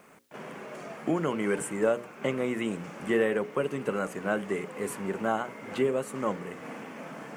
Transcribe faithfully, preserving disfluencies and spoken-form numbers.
Una universidad en Aydin y el Aeropuerto Internacional de Esmirna lleva su nombre.